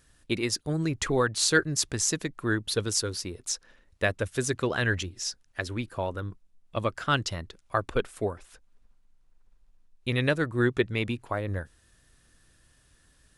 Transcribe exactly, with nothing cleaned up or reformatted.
It is only towards certain specific groups of associates that the physical energies, as we call them, of a content are put forth. In another group, it may be quite inert.